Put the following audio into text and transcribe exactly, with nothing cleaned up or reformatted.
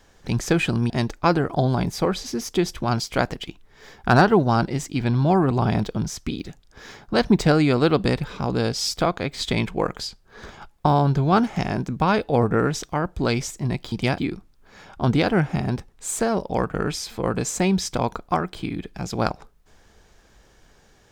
Think social media and other online sources is just one strategy. Another one is even more reliant on speed. Let me tell you a little bit how the stock exchange works. On the one hand, buy orders are placed in a queue. On the other hand, sell orders for the same stock are queued as well.